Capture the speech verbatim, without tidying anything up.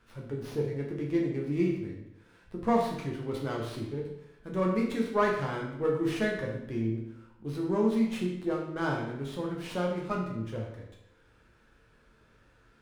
had been sitting at the beginning of the evening. The prosecutor was now seated, and on Mitya's right hand, where Grushenka had been, was a rosy-cheeked young man in a sort of shabby hunting jacket.